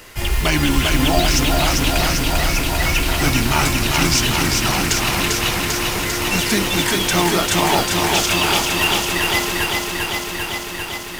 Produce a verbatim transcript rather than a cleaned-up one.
Maybe we can lost the demanding music is not. You think we can tell that to our